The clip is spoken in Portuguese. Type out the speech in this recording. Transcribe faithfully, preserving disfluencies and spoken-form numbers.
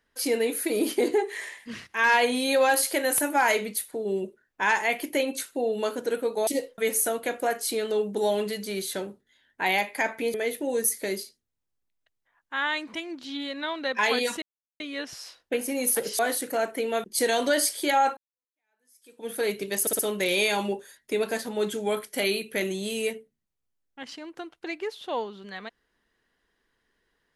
rotina, enfim. Aí eu acho que é nessa vibe, tipo. a- É que tem, tipo, uma cantora que eu gosto, a versão que é Platino Blonde Edition. Aí a capinha de mais músicas. Ah, entendi. Não, deve, Aí pode eu ser isso. pensei nisso. Eu Acho- acho que ela tem uma. Tirando as que ela. Que, como eu falei, tem versão demo, tem uma que ela chamou de work tape ali. Achei um tanto preguiçoso, né?